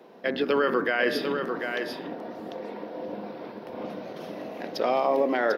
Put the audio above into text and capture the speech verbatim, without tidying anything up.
Edge of the river, guys. Edge of the river, guys. That's all America.